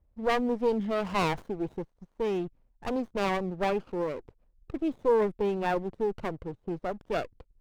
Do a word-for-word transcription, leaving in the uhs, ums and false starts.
One was in her house, he wishes to see, and is now on the way for it, pretty sure of being able to accomplish his object.